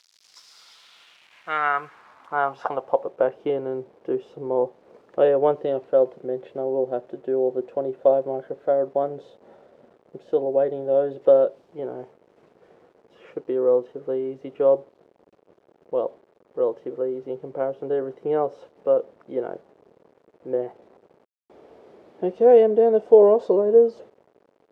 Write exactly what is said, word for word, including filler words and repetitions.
Um, I'm just going to pop it back in and do some more. Oh yeah, one thing I failed to mention, I will have to do all the twenty-five microfarad ones. I'm still awaiting those, but, you know, it should be a relatively easy job. Well, relatively easy in comparison to everything else, but, you know, meh. Okay, I'm down to four oscillators.